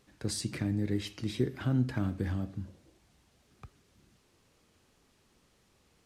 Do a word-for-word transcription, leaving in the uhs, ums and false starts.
dass sie keine rechtliche Handhabe haben.